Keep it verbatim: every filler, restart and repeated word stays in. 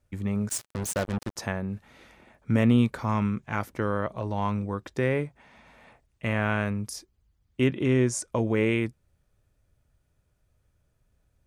evenings from seven to ten. Many come after a long workday, and it is a way